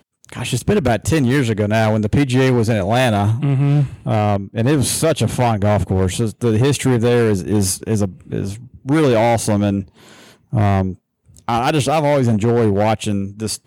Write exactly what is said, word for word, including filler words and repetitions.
gosh, it's been about ten years ago now when the P G A was in Atlanta, mm-hmm. um, and it was such a fun golf course. The history there is is is a is really awesome, and um, I just I've always enjoyed watching this